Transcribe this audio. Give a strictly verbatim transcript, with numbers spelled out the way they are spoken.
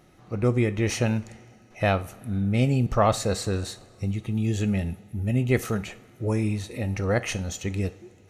Adobe Audition have many processes, and you can use them in many different ways and directions to get